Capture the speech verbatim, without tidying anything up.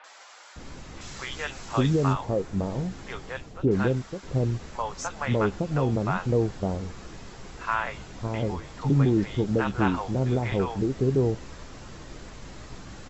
Quý nhân hợi Mão, tiểu nhân Tuất Thân, màu sắc may mắn nâu vàng. Hai, Đinh Mùi thuộc mệnh thủy Nam La Hầu nữ Tế Đô.